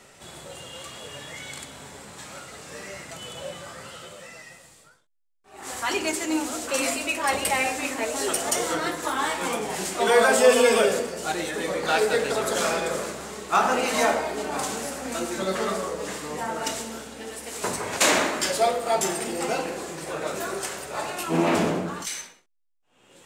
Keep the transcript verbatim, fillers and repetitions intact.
खाली कैसे नहीं होगा? केजी भी खाली, टाइम भी खाली। अरे ये देखो काट करते हैं। हाँ तो ये क्या? सब काट दीजिए ना।